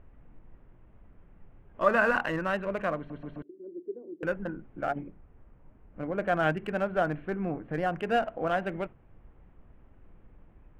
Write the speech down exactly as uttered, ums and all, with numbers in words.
اه لا لا، يعني انا عايز اقول لك على بس بس بس كده، وانت لازم يعني، انا بقول لك انا هديك كده نبذه عن الفيلم سريعا كده، وانا عايزك برضه